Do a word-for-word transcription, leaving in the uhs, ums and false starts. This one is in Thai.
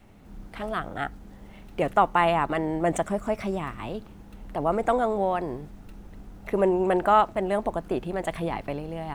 ข้างหลังอะเดี๋ยวต่อไปอะมันมันจะค่อยๆขยายแต่ว่าไม่ต้องกังวลคือมันมันก็เป็นเรื่องปกติที่มันจะขยายไปเรื่อยๆ